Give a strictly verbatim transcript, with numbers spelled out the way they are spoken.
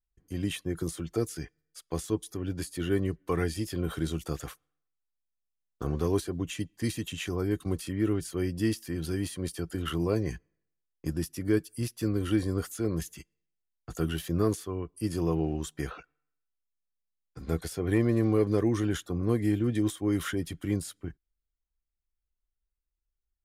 и личные консультации способствовали достижению поразительных результатов. Нам удалось обучить тысячи человек мотивировать свои действия в зависимости от их желания и достигать истинных жизненных ценностей, а также финансового и делового успеха. Однако со временем мы обнаружили, что многие люди, усвоившие эти принципы,